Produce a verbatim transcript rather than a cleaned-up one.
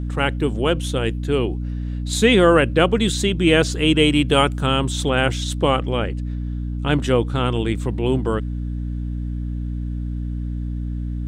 attractive website, too. See her at W C B S eight eighty dot com slash spotlight. I'm Joe Connolly for Bloomberg.